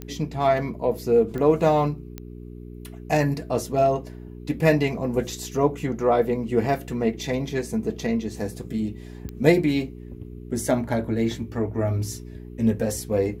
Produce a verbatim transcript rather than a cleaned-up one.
time of the blowdown, and as well, depending on which stroke you're driving, you have to make changes, and the changes has to be maybe with some calculation programs in the best way